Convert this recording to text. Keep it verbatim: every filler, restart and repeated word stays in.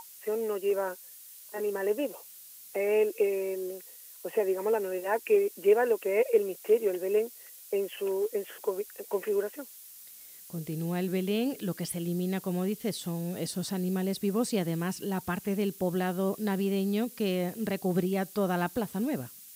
no lleva animales vivos. El, el, o sea, digamos, la novedad que lleva lo que es el misterio, el Belén en su, en su configuración. Continúa el Belén, lo que se elimina, como dices, son esos animales vivos y además la parte del poblado navideño que recubría toda la Plaza Nueva.